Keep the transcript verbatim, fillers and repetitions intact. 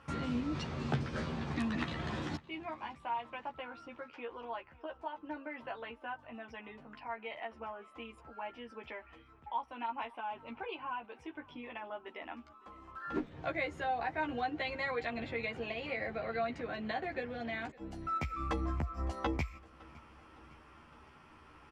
I'm gonna get them. These weren't my size, but I thought they were super cute little like flip-flop numbers that lace up, and those are new from Target, as well as these wedges, which are also not my size and pretty high, but super cute, and I love the denim. Okay, so I found one thing there, which I'm gonna show you guys later, but we're going to another Goodwill now.